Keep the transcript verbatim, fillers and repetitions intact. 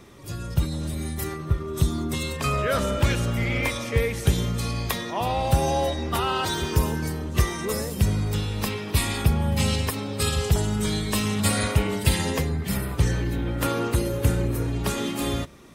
Just whiskey chasing all my troubles away.